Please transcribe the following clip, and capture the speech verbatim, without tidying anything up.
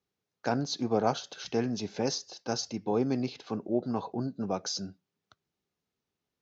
Ganz überrascht stellen sie fest, dass die Bäume nicht von oben nach unten wachsen.